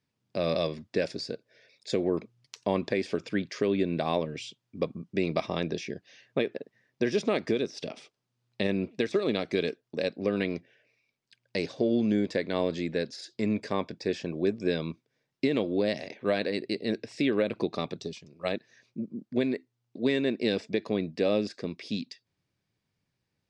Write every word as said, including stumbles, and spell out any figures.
uh, of deficit. So we're on pace for three trillion dollars b- being behind this year. Like, they're just not good at stuff. And they're certainly not good at, at learning a whole new technology that's in competition with them in a way, right? A, a theoretical competition, right? When when and if Bitcoin does compete